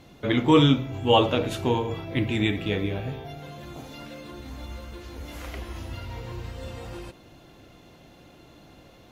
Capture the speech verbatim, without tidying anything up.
बिल्कुल वॉल तक इसको इंटीरियर किया गया है।